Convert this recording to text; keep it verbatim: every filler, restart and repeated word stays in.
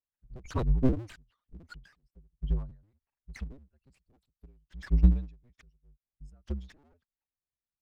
do przodu z tego działaniami. Potrzebujemy takiej sytuacji, w której rzeczywiście będzie wyjście, żeby zacząć działać.